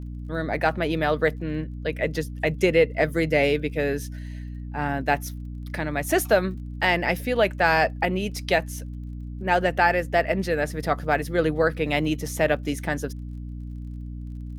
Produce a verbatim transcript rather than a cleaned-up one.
room. I got my email written. Like I just, I did it every day because uh, that's kind of my system. And I feel like that I need to get, now that that is, that engine, as we talked about, is really working, I need to set up these kinds of